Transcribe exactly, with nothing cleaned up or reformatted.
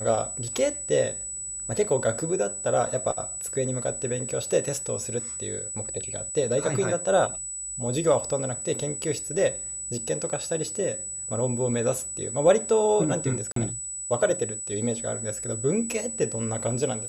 が理系って、まあ、結構学部だったらやっぱ机に向かって勉強してテストをするっていう目的があって、大学院はいはい。だったらもう授業はほとんどなくて研究室で実験とかしたりして、まあ、論文を目指すっていう、まあ、割となんうんうていうんですかね、んうん。分かれてるっていうイメージがあるんですけど、文系ってどんな感じなんですか？